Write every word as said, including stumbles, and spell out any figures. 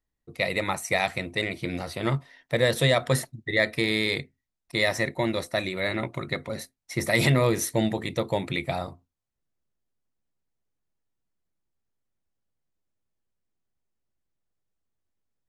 porque hay demasiada gente en el gimnasio, ¿no? Pero eso ya pues tendría que, que hacer cuando está libre, ¿no? Porque pues si está lleno es un poquito complicado.